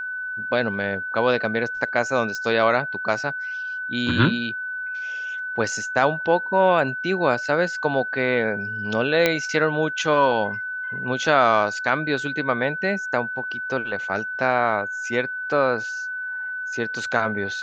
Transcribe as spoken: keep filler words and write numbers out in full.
Bueno, me acabo de cambiar esta casa donde estoy ahora, tu casa, Ujú. y pues está un poco antigua, ¿sabes? Como que no le hicieron mucho, muchos cambios últimamente. Está un poquito, le falta ciertos, ciertos cambios.